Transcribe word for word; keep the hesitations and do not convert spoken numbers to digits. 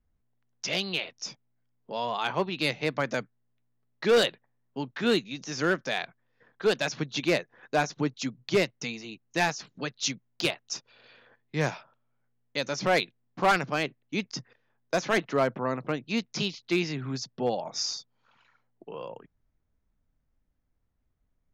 Dang it. Well, I hope you get hit by the... Good. Well, good. You deserve that. Good. That's what you get. That's what you get, Daisy. That's what you get. Yeah. Yeah, that's right. Piranha Plant. You t that's right, Dry Piranha Plant. You teach Daisy who's boss. Well...